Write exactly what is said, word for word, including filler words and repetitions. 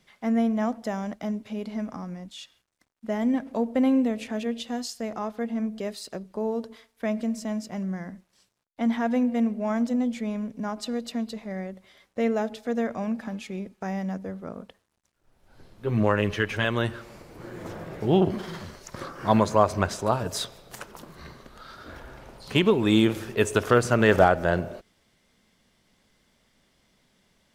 and they knelt down and paid him homage. Then, opening their treasure chests, they offered him gifts of gold, frankincense, and myrrh. And having been warned in a dream not to return to Herod, they left for their own country by another road. Good morning, church family. Ooh, almost lost my slides. Can you believe it's the first Sunday of Advent?